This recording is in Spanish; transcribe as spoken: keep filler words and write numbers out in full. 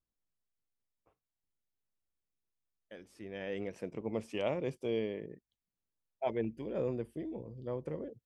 El cine en el centro comercial, este, Aventura, donde fuimos la otra vez.